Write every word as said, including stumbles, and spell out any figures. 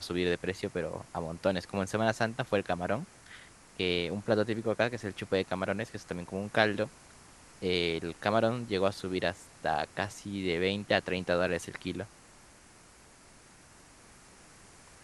subir de precio, pero a montones. Como en Semana Santa fue el camarón, que un plato típico acá, que es el chupe de camarones, que es también como un caldo. Eh, el camarón llegó a subir hasta casi de veinte a treinta dólares el kilo.